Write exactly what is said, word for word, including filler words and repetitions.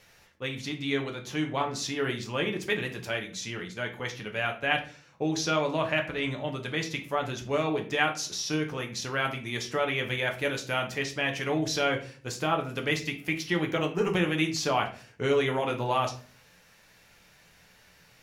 leaves India with a two one series lead. It's been an entertaining series, no question about that. Also, a lot happening on the domestic front as well, with doubts circling surrounding the Australia v Afghanistan test match and also the start of the domestic fixture. We got a little bit of an insight earlier on in the last